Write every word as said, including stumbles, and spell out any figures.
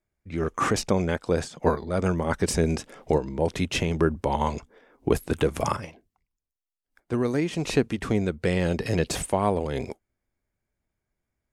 your crystal necklace or leather moccasins or multi-chambered bong with the divine. The relationship between the band and its following